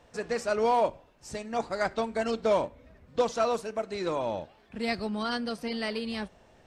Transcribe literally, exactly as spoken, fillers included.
Se te salvó, se enoja Gastón Canuto. dos a dos el partido. Reacomodándose en la línea